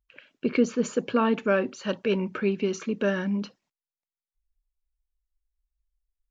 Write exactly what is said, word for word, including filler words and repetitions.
because the supplied ropes had been previously burned.